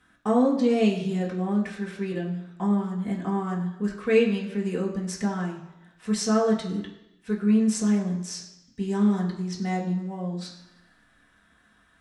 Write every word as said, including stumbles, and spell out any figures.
All day he had longed for freedom, on and on, with craving for the open sky, for solitude, for green silence, beyond these maddening walls.